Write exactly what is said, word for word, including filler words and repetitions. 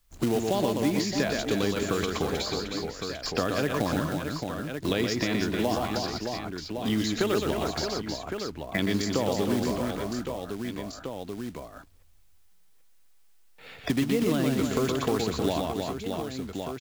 We will follow these steps to lay the first course. Start at a corner, lay standard blocks, use filler blocks, and install the rebar. To begin laying the first course of blocks,